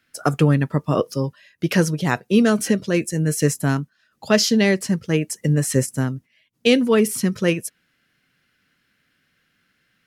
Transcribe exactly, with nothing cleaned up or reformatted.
of doing a proposal because we have email templates in the system, questionnaire templates in the system, invoice templates.